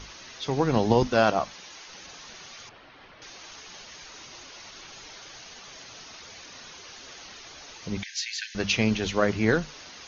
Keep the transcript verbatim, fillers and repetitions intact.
So we're going to load that up. And you can see some of the changes right here.